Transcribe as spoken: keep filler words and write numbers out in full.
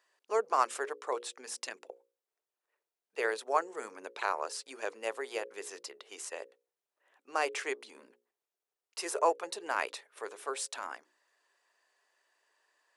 Lord Montfort approached Miss Temple. "There is one room in the palace you have never yet visited," he said. "My tribune. 'Tis open tonight for the first time."